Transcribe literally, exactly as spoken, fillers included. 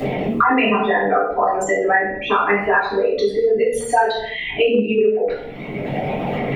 I may have to end up falling asleep in my shot myself actually, just because it's such a beautiful